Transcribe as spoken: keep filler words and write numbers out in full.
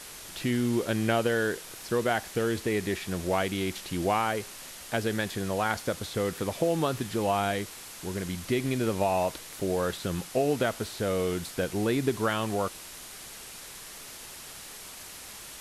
to another Throwback Thursday edition of Y D H T Y. As I mentioned in the last episode, for the whole month of July, we're going to be digging into the vault for some old episodes that laid the groundwork